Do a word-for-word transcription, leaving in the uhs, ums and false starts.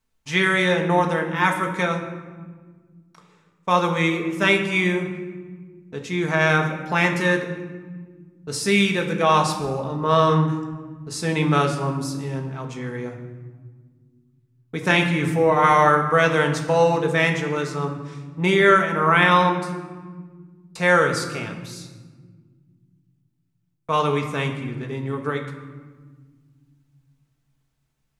Algeria and Northern Africa. Father, we thank you that you have planted the seed of the gospel among the Sunni Muslims in Algeria. We thank you for our brethren's bold evangelism near and around terrorist camps. Father, we thank you that in your great